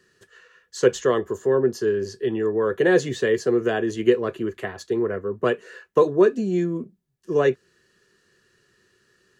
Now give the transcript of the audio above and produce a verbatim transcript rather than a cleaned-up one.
such strong performances in your work. And as you say, some of that is you get lucky with casting, whatever. But but what do you like?